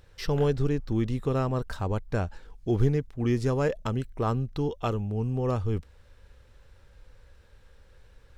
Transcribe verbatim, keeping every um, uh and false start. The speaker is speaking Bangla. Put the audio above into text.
সময় ধরে তৈরি করা আমার খাবারটা ওভেনে পুড়ে যাওয়ায় আমি ক্লান্ত আর মনমরা হয়ে পড়েছি।